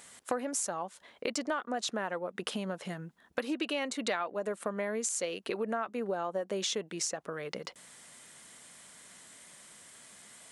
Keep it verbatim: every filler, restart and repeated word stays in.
For himself, it did not much matter what became of him, but he began to doubt whether for Mary's sake it would not be well that they should be separated.